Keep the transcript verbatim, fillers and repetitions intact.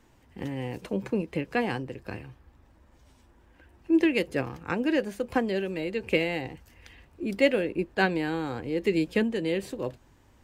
에, 통풍이 될까요, 안 될까요? 힘들겠죠. 안 그래도 습한 여름에 이렇게 이대로 있다면 얘들이 견뎌낼 수가 없,